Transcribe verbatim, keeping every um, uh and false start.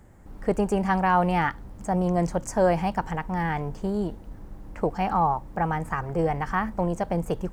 คือจริงๆทางเราเนี่ยจะมีเงินชดเชยให้กับพนักงานที่ถูกให้ออกประมาณสามเดือนนะคะตรงนี้จะเป็นสิทธิที่